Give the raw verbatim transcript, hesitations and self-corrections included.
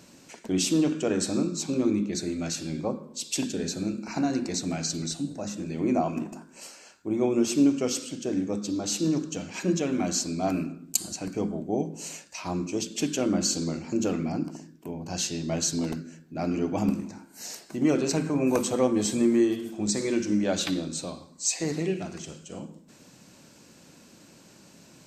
그리고 십육 절에서는 성령님께서 임하시는 것, 십칠 절에서는 하나님께서 말씀을 선포하시는 내용이 나옵니다. 우리가 오늘 십육 절, 십칠 절 읽었지만 십육 절 한 절 말씀만 살펴보고 다음 주에 십칠 절 말씀을 한 절만 또 다시 말씀을 나누려고 합니다. 이미 어제 살펴본 것처럼 예수님이 공생애를 준비하시면서 세례를 받으셨죠.